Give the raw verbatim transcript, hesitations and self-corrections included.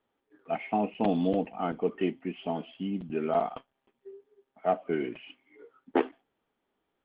La chanson montre un côté plus sensible de la rappeuse.